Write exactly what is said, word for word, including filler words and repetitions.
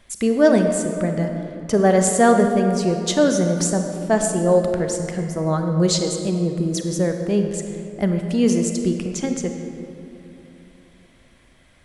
Be willing, said Brenda, to let us sell the things you have chosen if some fussy old person comes along and wishes any of these reserved things and refuses to be contented.